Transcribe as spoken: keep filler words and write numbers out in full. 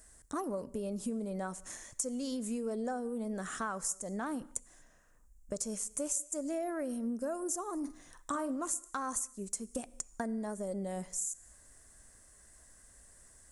I won't be inhuman enough to leave you alone in the house tonight. But if this delirium goes on, I must ask you to get another nurse.